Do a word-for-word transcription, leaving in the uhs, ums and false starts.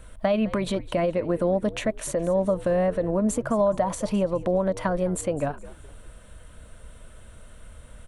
Lady Bridget gave it with all the tricks and all the verve and whimsical audacity of a born Italian singer.